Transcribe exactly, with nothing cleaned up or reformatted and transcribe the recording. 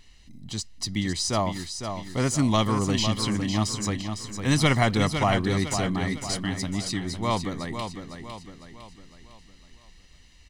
just to be just yourself. To be yourself. But that's in love or relationships or anything else. It's like, and this is what I've had to apply really to my experience on YouTube as well. But like,